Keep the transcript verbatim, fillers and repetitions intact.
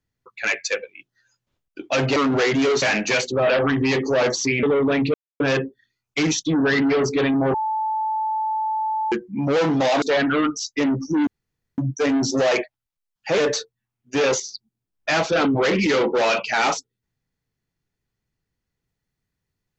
connectivity. Again, radios, and just about every vehicle I've seen, they're linking it. H D radios getting more more modern standards include things like, hey, this F M radio broadcast